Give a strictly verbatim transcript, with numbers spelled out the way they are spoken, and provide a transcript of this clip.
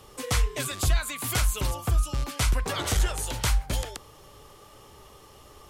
is a Jazzy Fizzle production.